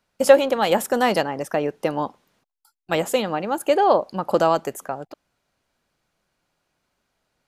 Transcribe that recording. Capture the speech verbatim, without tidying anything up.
化粧品ってまあ安くないじゃないですか、言っても。まあ安いのもありますけど、まあこだわって使うと。